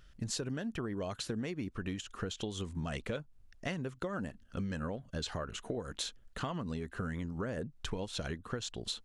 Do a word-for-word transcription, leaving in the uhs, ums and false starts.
In sedimentary rocks, there may be produced crystals of mica and of garnet, a mineral as hard as quartz, commonly occurring in red twelve-sided crystals.